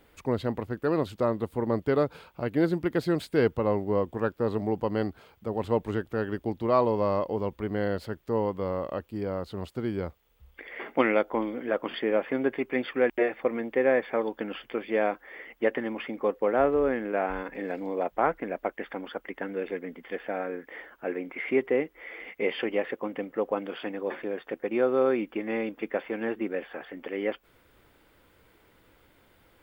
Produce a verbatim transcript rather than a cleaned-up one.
Us coneixem perfectament, els ciutadans de Formentera. Quines implicacions té per al correcte desenvolupament de qualsevol projecte agricultural o, de, o del primer sector d'aquí a Son Ostrilla? Bueno, la, la consideración de triple insularidad de Formentera es algo que nosotros ya, ya tenemos incorporado en la, en la nueva P A C, en la P A C que estamos aplicando desde el veintitrés al, al veintisiete. Eso ya se contempló cuando se negoció este periodo y tiene implicaciones diversas, entre ellas